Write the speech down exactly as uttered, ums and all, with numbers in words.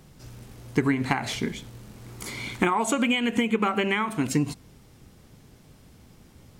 the green pastures. And I also began to think about the announcements. And